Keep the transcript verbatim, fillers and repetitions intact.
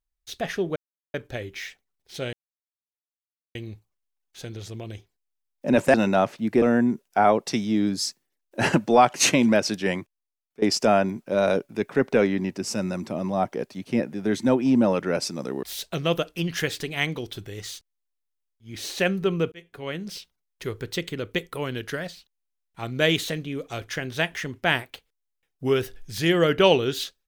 special web page saying, send us the money. And if that's enough, you can learn how to use blockchain messaging based on uh, the crypto you need to send them to unlock it. You can't, there's no email address, in other words. Another interesting angle to this, you send them the Bitcoins to a particular Bitcoin address, and they send you a transaction back worth zero dollars